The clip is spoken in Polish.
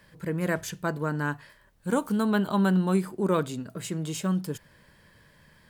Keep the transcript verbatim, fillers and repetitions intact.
Premiera przypadła na rok nomen omen moich urodzin, osiemdziesiąty.